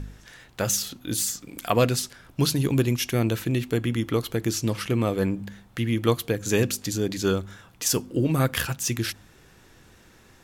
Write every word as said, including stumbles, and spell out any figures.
Das ist, aber das muss nicht unbedingt stören. Da finde ich, bei Bibi Blocksberg ist es noch schlimmer, wenn Bibi Blocksberg selbst diese, diese, diese Oma-kratzige